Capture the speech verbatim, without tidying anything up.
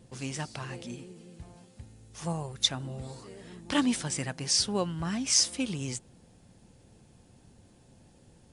talvez apague. Volte, amor, para me fazer a pessoa mais feliz.